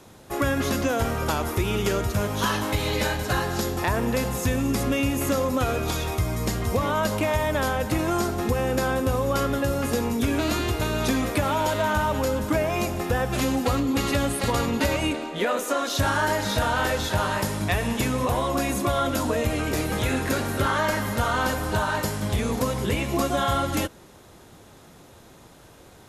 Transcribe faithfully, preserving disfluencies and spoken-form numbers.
Ramshaduh, I feel your touch. I feel your touch. And it soothes me so much. What can I do when I know I'm losing you? To God I will pray that you want me just one day. You're so shy, shy, shy, and you always run away. If you could fly, fly, fly, you would leave without it.